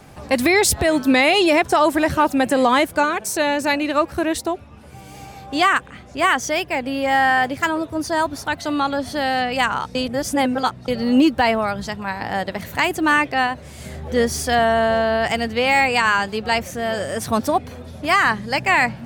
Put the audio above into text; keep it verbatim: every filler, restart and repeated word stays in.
Het weer speelt mee. Je hebt al overleg gehad met de lifeguards. Uh, zijn die er ook gerust op? Ja, ja zeker. Die, uh, die gaan ons helpen straks om alles uh, ja, die de snembelen die er niet bij horen, zeg maar, uh, de weg vrij te maken. Dus, uh, en het weer, ja, die blijft, uh, het is gewoon top. Ja, lekker.